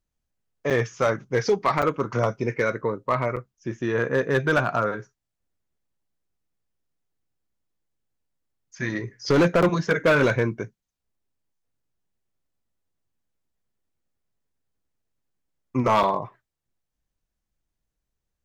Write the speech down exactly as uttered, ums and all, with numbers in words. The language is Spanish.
Exacto, es un pájaro, pero claro, tienes que dar con el pájaro. Sí, sí, es, es- es de las aves. Sí, suele estar muy cerca de la gente. No,